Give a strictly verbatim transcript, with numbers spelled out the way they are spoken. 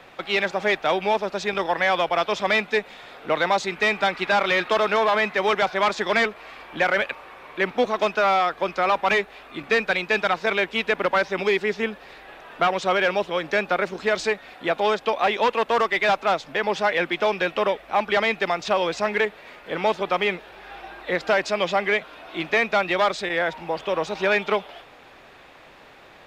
Aquí en esta feta, un mozo está siendo corneado aparatosamente, los demás intentan quitarle el toro, nuevamente vuelve a cebarse con él, le, le empuja contra, contra la pared, intentan, intentan hacerle el quite, pero parece muy difícil. Vamos a ver, el mozo intenta refugiarse y a todo esto hay otro toro que queda atrás. Vemos el pitón del toro ampliamente manchado de sangre, el mozo también está echando sangre, intentan llevarse a ambos toros hacia adentro.